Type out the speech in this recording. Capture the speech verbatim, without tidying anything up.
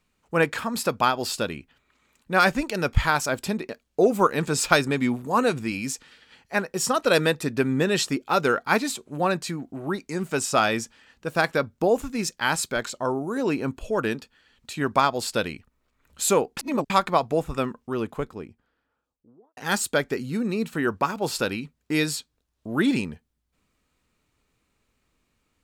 when it comes to Bible study. Now, I think in the past, I've tended to overemphasize maybe one of these, and it's not that I meant to diminish the other. I just wanted to re-emphasize the fact that both of these aspects are really important to your Bible study. So I'm going to talk about both of them really quickly. One aspect that you need for your Bible study is reading.